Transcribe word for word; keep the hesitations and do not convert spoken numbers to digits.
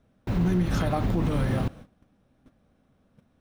ไม่มีใครรักกูเลยอ่ะ